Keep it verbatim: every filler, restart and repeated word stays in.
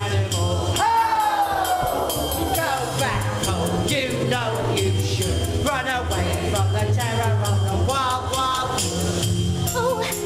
animal. Oh, go back home, you know you should run away from the terror of the wild, wild